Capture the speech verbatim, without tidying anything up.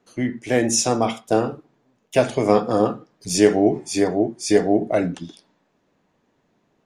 Rue Plaine Saint-Martin, quatre-vingt-un, zéro zéro zéro Albi